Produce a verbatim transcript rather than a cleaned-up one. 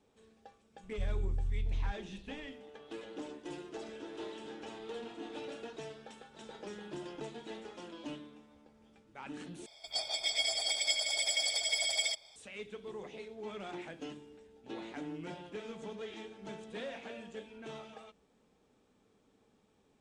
بها وفيت حاجتي بعد خمس سعيت بروحي وراحت محمد الفضيل مفتاح الجنة.